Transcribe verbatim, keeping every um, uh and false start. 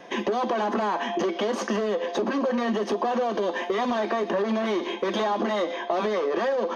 તો પણ આપણા જે કેસ જે સુપ્રીમ કોર્ટનો જે ચુકાદો હતો એમાં કઈ થયું નહીં, એટલે આપણે હવે રહ્યું